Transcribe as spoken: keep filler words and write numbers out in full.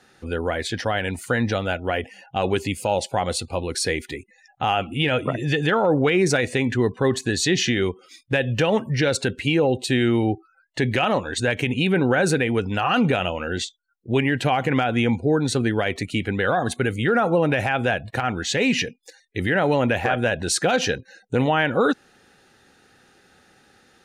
their rights, to try and infringe on that right uh, with the false promise of public safety. Um, you know, right. th- there are ways, I think, to approach this issue that don't just appeal to to gun owners, that can even resonate with non-gun owners when you're talking about the importance of the right to keep and bear arms. But if you're not willing to have that conversation, if you're not willing to have right. that discussion, then why on earth